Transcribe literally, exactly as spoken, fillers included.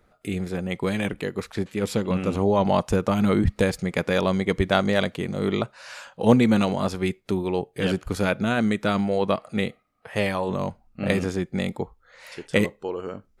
ihmisen niin kuin energia, koska sitten jossain kohtaa mm. sä huomaat, että ainoa yhteistä, mikä teillä on, mikä pitää mielenkiinnon yllä, on nimenomaan se vittuilu, ja sitten kun sä et näe mitään muuta, niin hell no, mm. ei se sitten niinku... Sitten se ei, loppuu lyhyen.